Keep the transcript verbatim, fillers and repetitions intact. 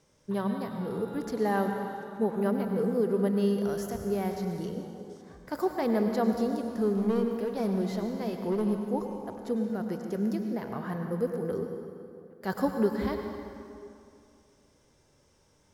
Nhóm nhạc nữ Pretty Loud, một nhóm nhạc nữ người Romania ở Serbia trình diễn. Ca khúc này nằm trong chiến dịch thường niên kéo dài mười sáu ngày của Liên Hiệp Quốc tập trung vào việc chấm dứt nạn bạo hành đối với phụ nữ. Ca khúc được hát